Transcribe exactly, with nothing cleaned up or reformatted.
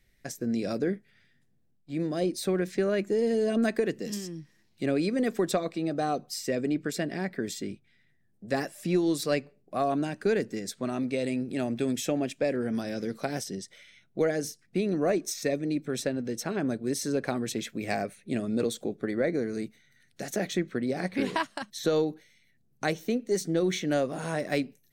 less than the other, you might sort of feel like, eh, I'm not good at this. Mm. You know, even if we're talking about seventy percent accuracy, that feels like, oh, I'm not good at this when I'm getting, you know, I'm doing so much better in my other classes. Whereas being right seventy percent of the time, like this is a conversation we have, you know, in middle school pretty regularly, that's actually pretty accurate. Yeah. So I think this notion of, ah, I,